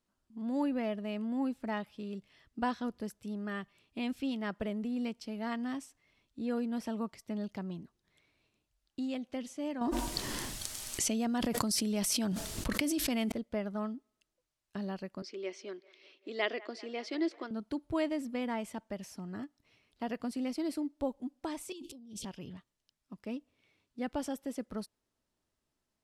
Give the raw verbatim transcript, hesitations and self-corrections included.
muy verde, muy frágil, baja autoestima, en fin, aprendí, le eché ganas y hoy no es algo que esté en el camino. Y el tercero se llama reconciliación, porque es diferente el perdón a la reconciliación. Y la reconciliación es cuando tú puedes ver a esa persona. La reconciliación es un, po- un pasito más arriba, ¿ok? Ya pasaste ese proceso